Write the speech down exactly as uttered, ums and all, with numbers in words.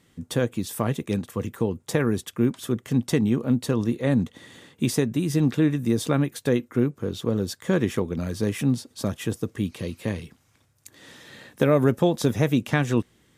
Turkey's fight against what he called terrorist groups would continue until the end. He said these included the Islamic State group as well as Kurdish organisations such as the P K K. There are reports of heavy casualties